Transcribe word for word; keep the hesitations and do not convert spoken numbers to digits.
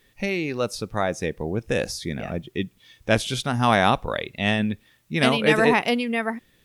hey, let's surprise April with this. You know, yeah. I, it, that's just not how I operate. And, you know, and you never, it, ha- and you never